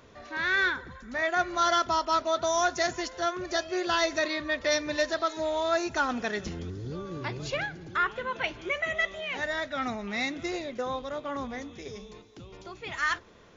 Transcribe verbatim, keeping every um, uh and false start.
हाँ मैडम, मारा पापा को तो जे सिस्टम जब भी लाई गरीब ने टाइम मिले थे बस वो ही काम करे थे। अच्छा, आपके पापा इतने मेहनती हैं? अरे गणो मेहनती, डोगरो गणो मेहनती। तो फिर आप